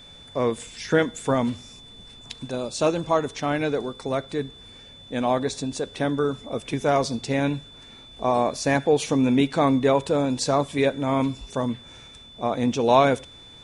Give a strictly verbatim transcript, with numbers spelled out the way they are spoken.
of shrimp from the southern part of China that were collected in August and September of two thousand ten, uh, samples from the Mekong Delta in South Vietnam from uh, in July of